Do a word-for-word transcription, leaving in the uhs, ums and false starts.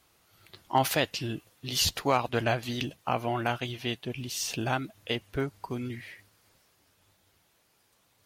En fait, l'histoire de la ville avant l'arrivée de l'islam est peu connue.